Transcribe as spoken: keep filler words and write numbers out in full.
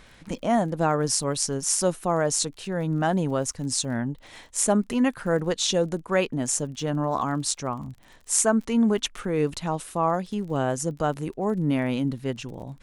the end of our resources so far as securing money was concerned, something occurred which showed the greatness of General Armstrong, something which proved how far he was above the ordinary individual.